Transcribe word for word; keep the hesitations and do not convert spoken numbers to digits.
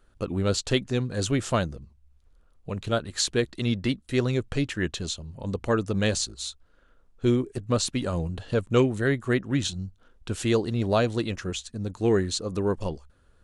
but we must take them as we find them. One cannot expect any deep feeling of patriotism on the part of the masses, who, it must be owned, have no very great reason to feel any lively interest in the glories of the Republic.